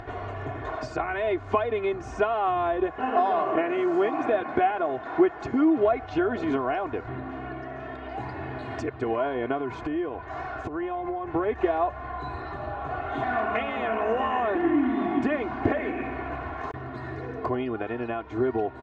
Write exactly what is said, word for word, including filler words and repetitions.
Sané fighting inside, oh. and he wins that battle with two white jerseys around him. Tipped away, another steal. Three on one breakout. And one. Dink Payton. Queen with that in and out dribble.